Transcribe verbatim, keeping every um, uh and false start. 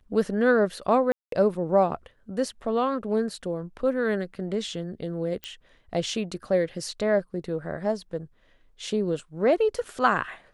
With nerves already overwrought, this prolonged windstorm put her in a condition in which, as she declared hysterically to her husband, she was ready to fly.